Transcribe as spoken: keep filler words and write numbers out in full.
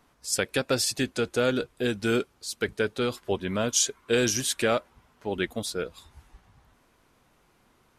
Sa capacité totale est de spectateurs pour des matchs et jusqu'à pour des concerts.